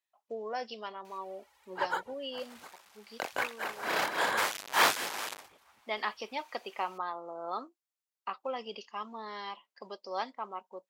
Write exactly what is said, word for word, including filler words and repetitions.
pula gimana mau ngegangguin aku gitu. Dan akhirnya ketika malam aku lagi di kamar, kebetulan kamarku